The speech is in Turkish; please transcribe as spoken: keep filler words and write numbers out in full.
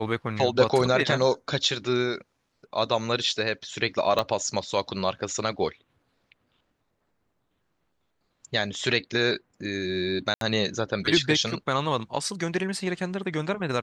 Sol bek oynuyor. Sol bek Batılı oynarken biri. o kaçırdığı adamlar işte hep sürekli ara pas Masuaku'nun arkasına gol. Yani sürekli e, ben hani zaten Böyle bir bek Beşiktaş'ın yok, ben anlamadım. Asıl gönderilmesi gerekenleri de göndermediler